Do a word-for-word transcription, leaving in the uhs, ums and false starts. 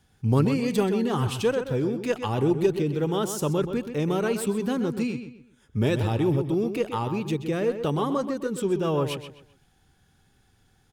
મને એ જાણીને આશ્ચર્ય થયું કે આરોગ્ય કેન્દ્રમાં સમર્પિત એમ આર આઈ સુવિધા નથી. મેં ધાર્યું હતું કે આવી જગ્યાએ તમામ અદ્યતન સુવિધાઓ હશે.